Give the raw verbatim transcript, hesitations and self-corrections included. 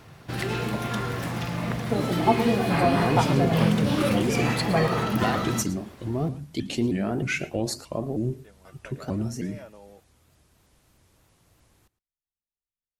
Leitet sie noch immer die kenianische Ausgrabung an Turkana See.